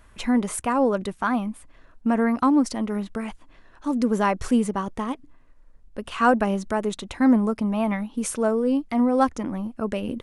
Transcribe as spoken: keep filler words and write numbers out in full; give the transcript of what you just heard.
turned a scowl of defiance, muttering almost under his breath, "I'll do as I please about that." But cowed by his brother's determined look and manner, he slowly and reluctantly obeyed.